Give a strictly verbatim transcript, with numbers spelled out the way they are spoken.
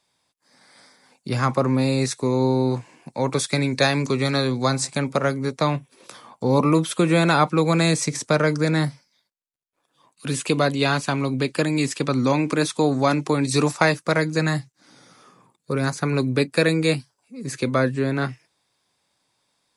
यहाँ पर मैं इसको ऑटो स्कैनिंग टाइम को जो है ना वन सेकंड पर रख देता हूँ और लूप्स को जो है ना आप लोगों ने सिक्स पर रख देना है। और इसके बाद यहाँ से हम लोग बैक करेंगे। इसके बाद लॉन्ग प्रेस को वन पॉइंट ज़ीरो फाइव पर रख देना है और यहाँ से हम लोग बैक करेंगे। इसके बाद जो है ना